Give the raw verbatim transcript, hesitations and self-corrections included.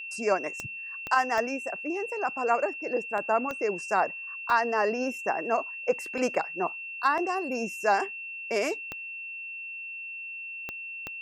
acciones. Analiza. Fíjense las palabras que les tratamos de usar. Analiza, no explica, no. Analiza, ¿eh?